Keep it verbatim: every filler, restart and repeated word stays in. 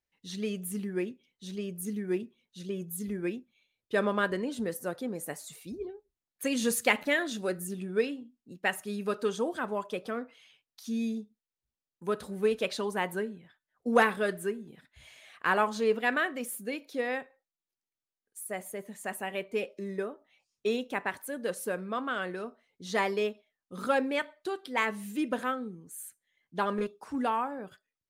Je l'ai dilué, je l'ai dilué, je l'ai dilué. Puis à un moment donné, je me suis dit, OK, mais ça suffit, là. Tu sais, jusqu'à quand je vais diluer? Parce qu'il va toujours avoir quelqu'un qui va trouver quelque chose à dire ou à redire. Alors, j'ai vraiment décidé que ça, ça, ça s'arrêtait là et qu'à partir de ce moment-là, j'allais remettre toute la vibrance dans mes couleurs